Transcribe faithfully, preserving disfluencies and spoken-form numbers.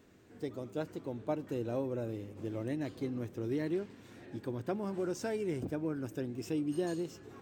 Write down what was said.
Este contraste con parte de la obra de, de Lorena aquí en nuestro diario. Y como estamos en Buenos Aires, estamos en los treinta y seis billares,